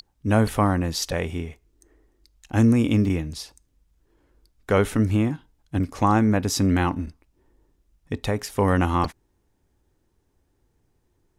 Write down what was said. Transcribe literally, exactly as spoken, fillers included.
No foreigners stay here. Only Indians. Go from here and climb Medicine Mountain. It takes four and a half.